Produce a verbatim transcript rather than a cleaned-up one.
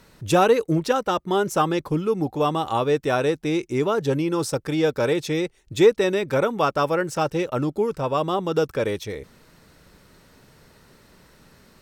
જ્યારે ઊંચા તાપમાન સામે ખુલ્લું મૂકવામાં આવે ત્યારે તે એવા જનીનો સક્રિય કરે છે જે તેને ગરમ વાતાવરણ સાથે અનુકૂળ થવામાં મદદ કરે છે.